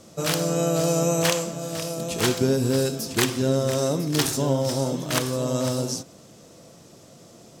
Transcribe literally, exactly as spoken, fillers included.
که بهت بگم میخوام عوض